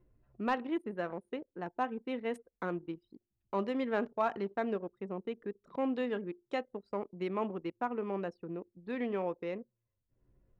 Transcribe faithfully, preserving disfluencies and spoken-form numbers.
Malgré ces avancées, la parité reste un défi. En deux mille vingt-trois, les femmes ne représentaient que trente-deux virgule quatre pour cent des membres des parlements nationaux de l'Union européenne,